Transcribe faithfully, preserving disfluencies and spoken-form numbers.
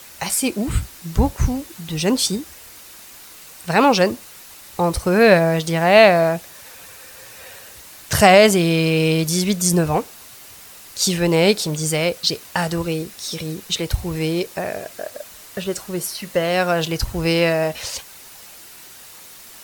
assez ouf, beaucoup de jeunes filles, vraiment jeunes, entre, euh, je dirais, euh, treize et dix-huit dix-neuf ans, qui venaient, qui me disaient « J'ai adoré Kiri, je l'ai trouvé, euh, je l'ai trouvé super, je l'ai trouvé... Euh,